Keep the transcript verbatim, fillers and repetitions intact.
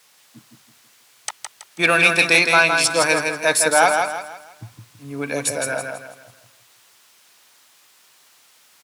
You don't need the date line, just go ahead and X it out, and you would X that out.